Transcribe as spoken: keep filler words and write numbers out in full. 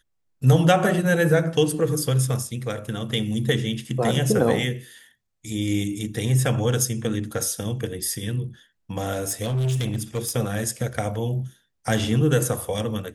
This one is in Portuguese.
Não dá para generalizar que todos os professores são assim, claro que não. Tem muita gente que tem Claro que essa não. veia e, e tem esse amor assim pela educação, pelo ensino, mas realmente tem muitos profissionais que acabam agindo dessa forma, né?